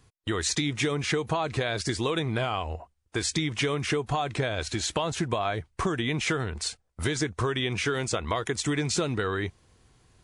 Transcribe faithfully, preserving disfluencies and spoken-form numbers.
Your Steve Jones Show podcast is loading now. The Steve Jones Show podcast is sponsored by Purdy Insurance. Visit Purdy Insurance on Market Street in Sunbury